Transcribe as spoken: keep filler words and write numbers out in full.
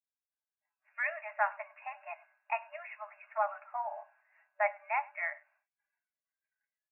Fruit is often taken and usually swallowed whole, but nectar